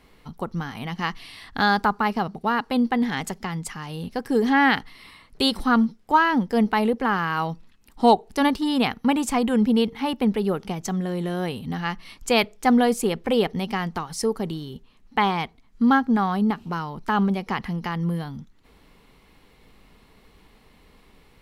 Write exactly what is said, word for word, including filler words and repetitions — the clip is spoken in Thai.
กฎหมายนะคะต่อไปค่ะบอกว่าเป็นปัญหาจากการใช้ก็คือห้าตีความกว้างเกินไปหรือเปล่าหกเจ้าหน้าที่เนี่ยไม่ได้ใช้ดุลพินิจให้เป็นประโยชน์แก่จำเลยเลยนะคะเจ็ดจำเลยเสียเปรียบในการต่อสู้คดีแปดมากน้อยหนักเบาตามบรรยากาศทางการเมือง